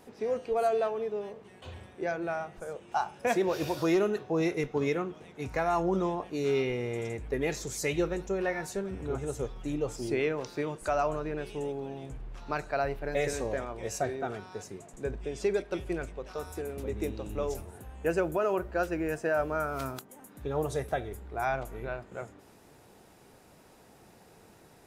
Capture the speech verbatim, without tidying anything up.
Sí, porque igual habla bonito y habla feo. Ah. Sí, y pudieron, pudieron eh, cada uno eh, tener sus sellos dentro de la canción, me imagino su estilo, su... Sí, sí, cada uno tiene su... marca la diferencia Eso, en el tema. Pues, exactamente, sí. sí. Desde el principio hasta el final, pues todos tienen Buenísimo. distintos flows. Y eso es bueno porque hace que sea más... Que cada uno se destaque. Claro, sí. claro, claro.